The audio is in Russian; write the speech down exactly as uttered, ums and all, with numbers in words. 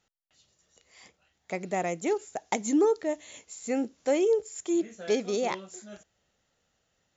когда родился одиноко синтоиский певец